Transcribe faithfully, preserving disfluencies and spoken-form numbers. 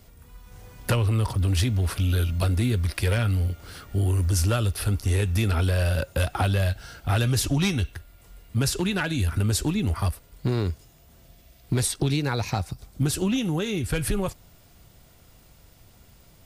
تو نقعدوا نجيبوا في البنديه بالكيران وبزلالة فهمتني هادين على على على مسؤولينك، مسؤولين عليه، احنا مسؤولين وحافظ. امم مسؤولين على حافظ، مسؤولين وي في ألفين